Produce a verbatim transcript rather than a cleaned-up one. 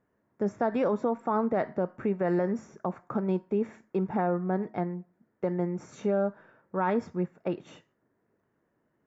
The study also found that the prevalence of cognitive impairment and dementia rise with age.